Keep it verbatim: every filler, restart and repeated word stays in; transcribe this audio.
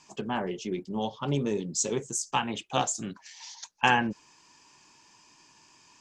after marriage, you ignore honeymoon. So if the Spanish person and